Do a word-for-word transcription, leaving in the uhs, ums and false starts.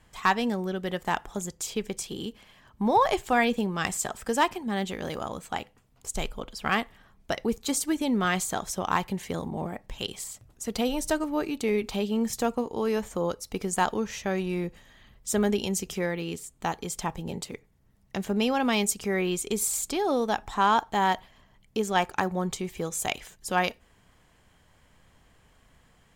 having a little bit of that positivity, more if for anything myself, because I can manage it really well with like stakeholders, right? But with just within myself, so I can feel more at peace. So taking stock of what you do, taking stock of all your thoughts, because that will show you some of the insecurities that is tapping into. And for me, one of my insecurities is still that part that is like, I want to feel safe. So I